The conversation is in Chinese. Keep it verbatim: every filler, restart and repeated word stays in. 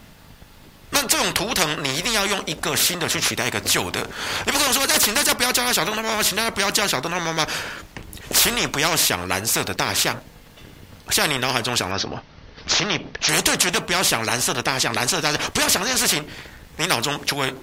那这种图腾，你一定要用一个新的去取代一个旧的。你不可能说，请大家不要叫他小东他妈妈，请大家不要叫小东他妈妈，请你不要想蓝色的大象。现在你脑海中想到什么？请你绝对绝对不要想蓝色的大象，蓝色的大象，不要想这件事情，你脑中就会